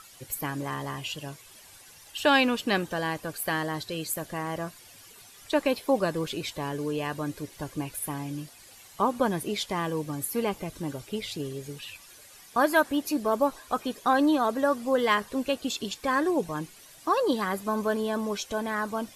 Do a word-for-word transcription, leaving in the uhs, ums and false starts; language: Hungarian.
több számlálásra. Sajnos nem találtak szállást éjszakára, csak egy fogadós istállójában tudtak megszállni. Abban az istállóban született meg a kis Jézus. Az a pici baba, akit annyi ablakból láttunk egy kis istállóban? Annyi házban van ilyen mostanában,